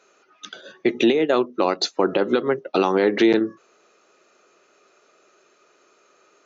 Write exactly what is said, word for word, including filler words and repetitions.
It laid out plots for development along Adrian.